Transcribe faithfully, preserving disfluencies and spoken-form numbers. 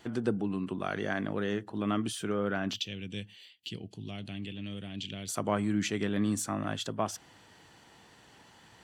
de bulundular. Yani oraya kullanan bir sürü öğrenci, çevredeki okullardan gelen öğrenciler, sabah yürüyüşe gelen insanlar, işte bas